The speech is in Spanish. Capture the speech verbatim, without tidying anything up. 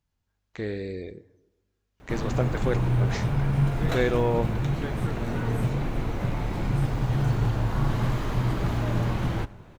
que, que es bastante fuerte, ¿no? Pero